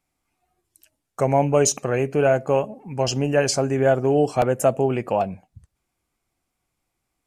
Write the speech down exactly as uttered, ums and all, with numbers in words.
Common Voice proiekturako bost mila esaldi behar dugu jabetza publikoan.